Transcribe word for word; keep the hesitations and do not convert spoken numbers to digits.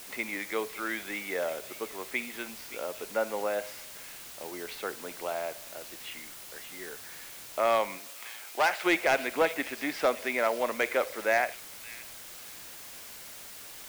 continue to go through the uh, the book of Ephesians, uh, but nonetheless, uh, we are certainly glad uh, that you are here. Um, last week I neglected to do something, and I want to make up for that.